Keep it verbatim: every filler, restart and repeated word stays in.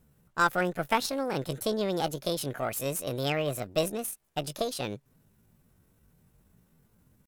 offering professional and continuing education courses in the areas of business, education,